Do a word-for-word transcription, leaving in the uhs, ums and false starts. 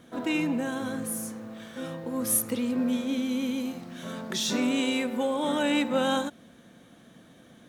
Веди нас устреми к живой воде.